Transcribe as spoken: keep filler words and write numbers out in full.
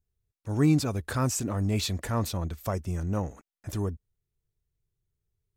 Marines are the constant our nation counts on to fight the unknown. And through a